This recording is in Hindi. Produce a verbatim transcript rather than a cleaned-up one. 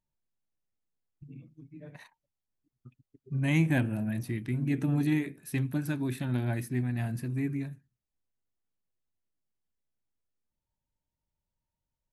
नहीं कर रहा मैं चीटिंग, ये तो मुझे सिंपल सा क्वेश्चन लगा इसलिए मैंने आंसर दे दिया।